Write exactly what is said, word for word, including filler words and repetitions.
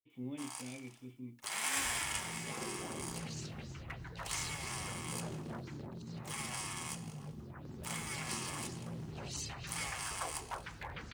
fone, fraga, tipo assim.